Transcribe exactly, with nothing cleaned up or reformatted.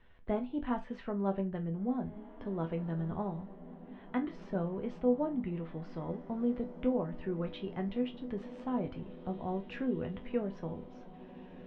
Then he passes from loving them in one to loving them in all. And so is the one beautiful soul only the door through which he enters to the society of all true and pure souls.